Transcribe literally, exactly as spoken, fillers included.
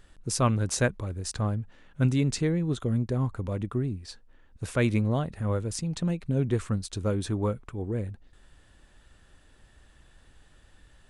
The sun had set by this time, and the interior was growing darker by degrees. The fading light, however, seemed to make no difference to those who worked or read.